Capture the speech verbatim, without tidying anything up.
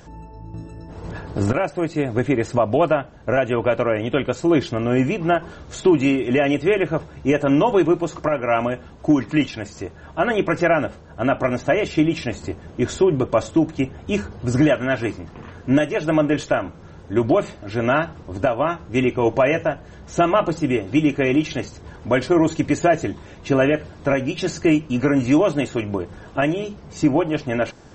Здравствуйте, в эфире «Свобода», радио, которое не только слышно, но и видно. В студии Леонид Велихов, и это новый выпуск программы «Культ личности». Она не про тиранов, она про настоящие личности, их судьбы, поступки, их взгляды на жизнь. Надежда Мандельштам, любовь, жена, вдова великого поэта, сама по себе великая личность, большой русский писатель, человек трагической и грандиозной судьбы. О ней сегодняшняя наша